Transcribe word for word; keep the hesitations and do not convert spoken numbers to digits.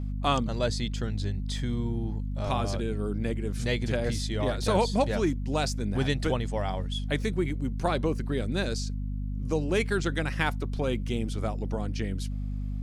Um, Unless he turns in two uh, positive or negative negative tests. P C R. Yeah, so ho- hopefully yeah. less than that. Within but twenty-four hours. I think we we probably both agree on this. The Lakers are going to have to play games without LeBron James